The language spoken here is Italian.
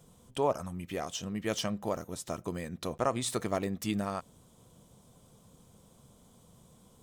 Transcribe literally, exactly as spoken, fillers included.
Tuttora non mi piace, non mi piace ancora questo argomento, però visto che Valentina